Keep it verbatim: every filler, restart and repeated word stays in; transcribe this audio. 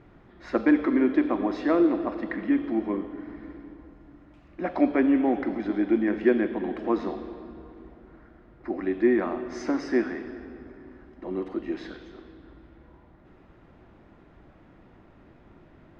sa belle communauté paroissiale, en particulier pour euh, l'accompagnement que vous avez donné à Vianney pendant trois ans, pour l'aider à s'insérer dans notre diocèse.